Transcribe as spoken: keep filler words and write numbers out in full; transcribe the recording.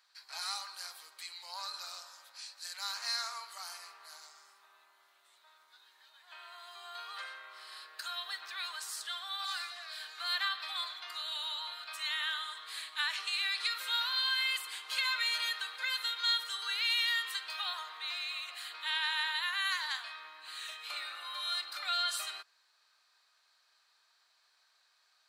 I'll never be more loved than I am right now. Going through a storm, but I won't go down. I hear your voice carried in the rhythm of the wind to call me out. You would cross the